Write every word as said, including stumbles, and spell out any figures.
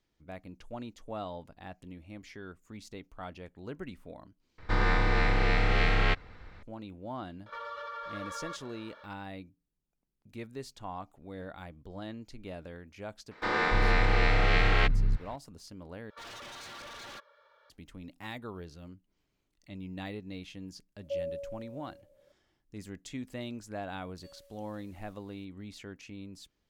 back in twenty twelve at the New Hampshire Free State Project Liberty Forum. twenty-one, and essentially I give this talk where I blend together, juxtapose the differences, but also the similarities between agorism and United Nations Agenda twenty-one. These were two things that I was exploring heavily, researching,